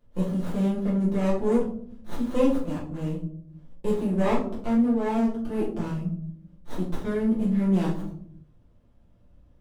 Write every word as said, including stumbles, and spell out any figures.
If he sang from the dogwood, she faced that way. If he walked on the wild grapevine, she turned in her nest.